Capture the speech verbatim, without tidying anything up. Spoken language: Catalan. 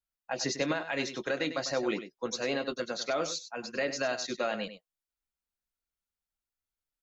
El sistema aristocràtic va ser abolit, concedint a tots els esclaus els drets de ciutadania.